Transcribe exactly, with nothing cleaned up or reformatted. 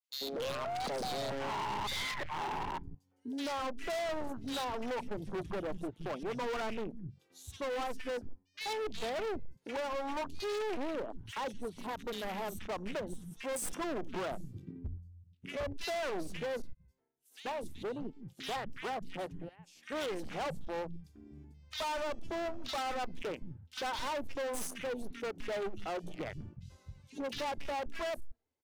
Now, Bill's not looking too good at this point, you know what I mean? So I said, hey, Bill, well, look here. I just happen to have some mints for school breath. And Bill says, thanks, Vinny. That breath test sure is helpful. Bada boom, bada bing. The iPhone saves the day again. You got that breath?